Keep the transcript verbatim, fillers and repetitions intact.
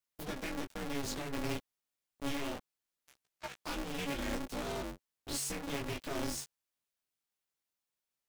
the family friendly is going to be, you know, unlimited, um, simply because